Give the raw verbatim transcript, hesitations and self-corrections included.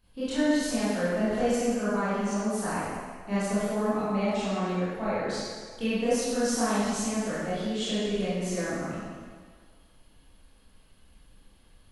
He turned to Sanford, then placing her by his own side, as the form of matrimony requires, gave this for a sign to Sanford that he should begin the ceremony.